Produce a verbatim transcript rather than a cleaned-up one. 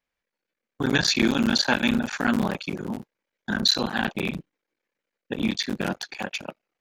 We miss you and miss having a friend like you, and I'm so happy that you two got to catch up.